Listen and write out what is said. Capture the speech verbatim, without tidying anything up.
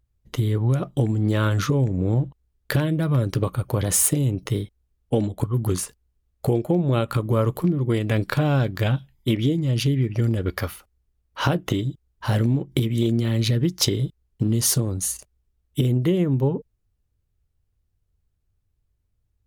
teebwa omu nyanja omwo kandi abantu bakakora sente omu kubiguza. Konka omu mwaka gwa rukumi rwenda nkaaga ebyenyanja ebyo byona bikafa. Hati harimu ebyenyanja bikye n'esonsi. Endembo